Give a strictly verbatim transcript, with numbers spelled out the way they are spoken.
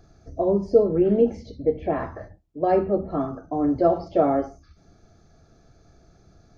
Also remixed the track "Viper Punk" on Dopstar's